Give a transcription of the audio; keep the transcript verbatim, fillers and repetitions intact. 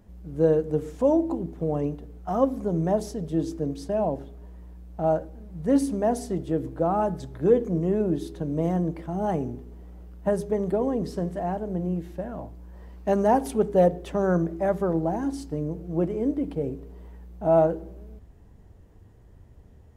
the, the focal point of the messages themselves, uh, this message of God's good news to mankind has been going since Adam and Eve fell. And that's what that term everlasting would indicate. Uh,